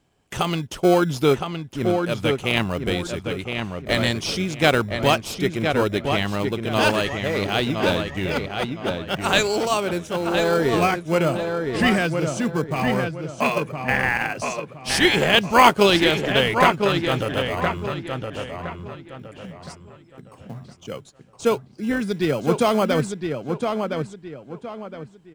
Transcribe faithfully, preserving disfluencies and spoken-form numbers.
coming towards the coming towards you know, the, the camera, you know, basically. The camera, and then she's got her butt sticking toward the camera, looking all like, "Hey, how you guys doing? Hey, how you guys doing?" I love it. It's hilarious. Black Widow. She has the superpower of ass. She had broccoli yesterday. Broccoli yesterday. Jokes. So here's the deal. We're talking about that. Here's the deal. We're talking about that. We're talking about that.